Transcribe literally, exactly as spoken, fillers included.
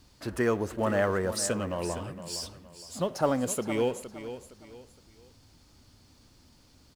to deal with one area of sin in our lives. It's not telling us that we ought